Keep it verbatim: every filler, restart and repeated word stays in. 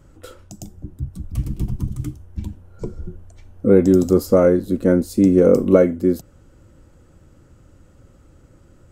reduce the size. You can see here like this.